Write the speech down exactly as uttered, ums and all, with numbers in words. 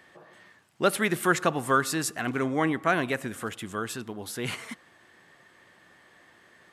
Let's read the first couple verses, and I'm going to warn you, you're probably going to get through the first two verses, but we'll see.